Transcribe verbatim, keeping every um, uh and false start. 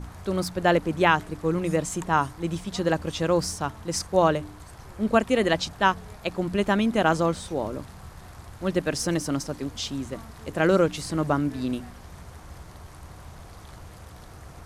Un ospedale pediatrico, l'università, l'edificio della Croce Rossa, le scuole. Un quartiere della città è completamente raso al suolo. Molte persone sono state uccise e tra loro ci sono bambini.